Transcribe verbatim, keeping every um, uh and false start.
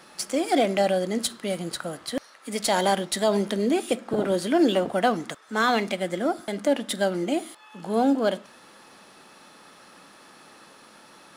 రెండో రోజు నుంచి ఉపయోగించుకోవచ్చు. ఇది చాలా రుచిగా ఉంటుంది, ఎక్కువ రోజులు నిల్వ కూడా ఉంటుంది. మా వంటగదిలో ఎంతో రుచిగా ఉండే గోంగూర